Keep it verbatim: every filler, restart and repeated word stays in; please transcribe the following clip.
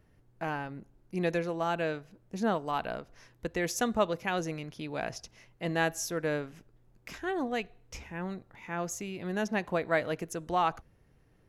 um, you know, there's a lot of, there's not a lot of, but there's some public housing in Key West, and that's sort of kind of like townhousey. I mean, that's not quite right. Like it's a block.